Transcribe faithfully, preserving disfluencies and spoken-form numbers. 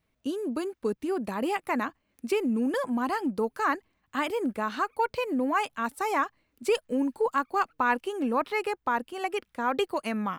ᱤᱧ ᱵᱟᱹᱧ ᱯᱟᱹᱛᱭᱟᱹᱣ ᱫᱟᱲᱮᱭᱟᱜ ᱠᱟᱱᱟ ᱡᱮ ᱱᱩᱱᱟᱹᱜ ᱢᱟᱨᱟᱝ ᱫᱳᱠᱟᱱ ᱟᱡᱨᱮᱱ ᱜᱟᱦᱟᱠ ᱠᱚ ᱴᱷᱮᱱ ᱱᱚᱣᱟᱭ ᱟᱥᱟᱭᱟ ᱡᱮ ᱩᱱᱠᱩ ᱟᱠᱚᱣᱟᱜ ᱯᱟᱨᱠᱤᱝ ᱞᱚᱴ ᱨᱮᱜᱮ ᱯᱟᱨᱠᱤᱝ ᱞᱟᱹᱜᱤᱫ ᱠᱟᱹᱣᱰᱤ ᱠᱚ ᱮᱢ ᱢᱟ ᱾